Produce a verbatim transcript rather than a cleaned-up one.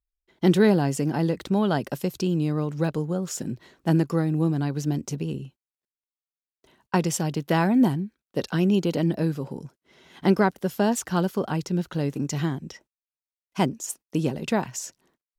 and realising I looked more like a fifteen-year-old Rebel Wilson than the grown woman I was meant to be. I decided there and then that I needed an overhaul, and grabbed the first colourful item of clothing to hand. Hence the yellow dress,